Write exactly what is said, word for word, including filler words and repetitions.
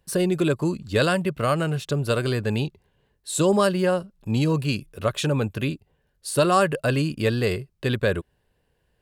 సైనికులకు ఎలాంటి ప్రాణనష్టం జరగలేదని సోమాలియా నియోగి రక్షణ మంత్రి సలార్డ్ అలీ ఎల్లే తెలిపారు.